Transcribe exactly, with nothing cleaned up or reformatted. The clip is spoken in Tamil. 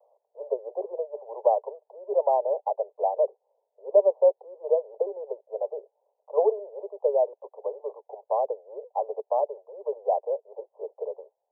இந்த எதிர்வினையில் உருவாகும் தீவிரமான அதன் பிளானர் இலவச தீவிர இடைநிலை. எனவே குளோரின் இறுதி தயாரிப்புக்கு வழிவகுக்கும் பாதை ஏ அல்லது பாதை பி வழியாக இதை சேர்க்கிறது.